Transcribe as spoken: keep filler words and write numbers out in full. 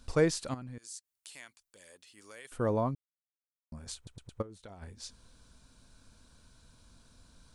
Placed on his camp bed, he lay for a long time with closed eyes.